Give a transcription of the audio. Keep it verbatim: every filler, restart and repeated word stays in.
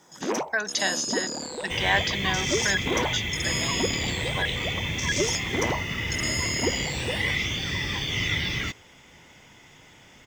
protested, the Gatineau privilege remained in place.